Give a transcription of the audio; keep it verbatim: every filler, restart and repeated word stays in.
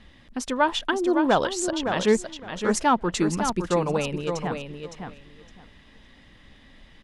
As to rush, I little relish such a measure, for a scalp or two must be thrown away in the attempt.